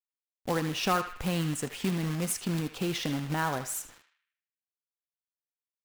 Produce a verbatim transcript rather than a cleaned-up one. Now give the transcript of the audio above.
or in the sharp pains of human miscommunication and malice.